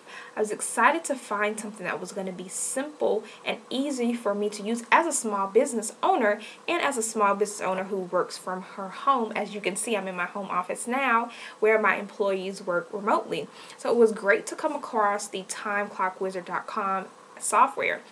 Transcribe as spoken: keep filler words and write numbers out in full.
I was excited to find something that was going to be simple and easy for me to use as a small business owner and as a small business owner who works from her home. As you can see, I'm in my home office now where my employees work remotely. So it was great to come across the time clock wizard dot com software.